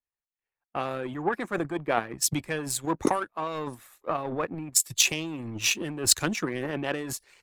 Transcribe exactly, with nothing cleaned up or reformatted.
Uh, you're working for the good guys because we're part of uh, what needs to change in this country, and that is